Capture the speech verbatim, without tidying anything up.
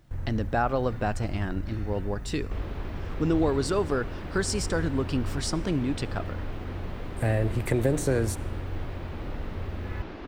and the Battle of Bataan in World War Two. When the war was over, Hersey started looking for something new to cover. And he convinces